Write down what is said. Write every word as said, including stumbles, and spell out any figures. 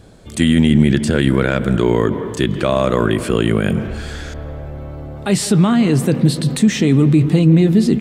Do you need me to tell you what happened, or did God already fill you in? I surmise that Mister Touche will be paying me a visit